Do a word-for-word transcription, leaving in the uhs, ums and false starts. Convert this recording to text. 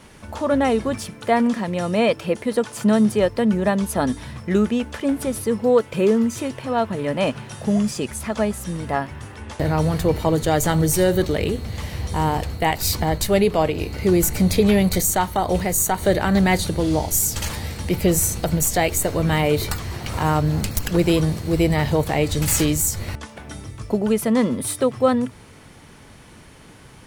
코로나십구 집단 감염의 대표적 진원지였던 유람선 루비 프린세스호 대응 실패와 관련해 공식 사과했습니다. And I want to apologize unreservedly uh, that uh, to anybody who is continuing to suffer or has suffered unimaginable loss because of mistakes that were made um, within within our health agencies. 고국에서는 수도권